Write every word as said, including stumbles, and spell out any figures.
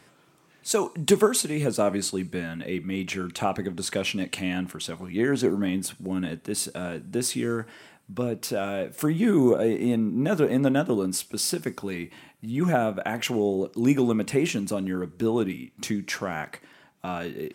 So diversity has obviously been a major topic of discussion at Cannes for several years. It remains one at this uh, this year. But uh, for you, in Nether- in the Netherlands specifically, you have actual legal limitations on your ability to track uh,